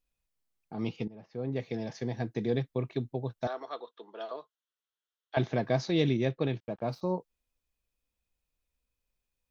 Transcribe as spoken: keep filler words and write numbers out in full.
a mi generación y a generaciones anteriores porque un poco estábamos acostumbrados al fracaso y a lidiar con el fracaso